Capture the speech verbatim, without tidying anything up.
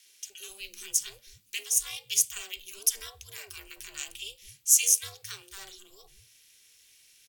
ठुक्लुवी भन्छन् व्यवसाय विस्तार योजना पूरा गर्नका लागि सिजनल कामदारहरू